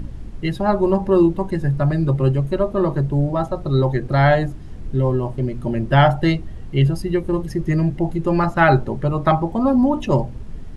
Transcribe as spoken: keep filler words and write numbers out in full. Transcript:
Esos son algunos productos que se están vendiendo, pero yo creo que lo que tú vas a, tra- lo que traes, lo, lo que me comentaste, eso sí yo creo que sí tiene un poquito más alto, pero tampoco no es mucho.